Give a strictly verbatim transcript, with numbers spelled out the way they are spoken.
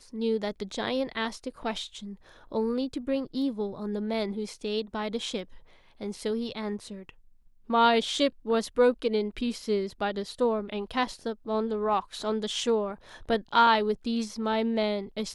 knew that the giant asked the question only to bring evil on the men who stayed by the ship, and so he answered, "My ship was broken in pieces by the storm and cast up on the rocks on the shore, but I with these my men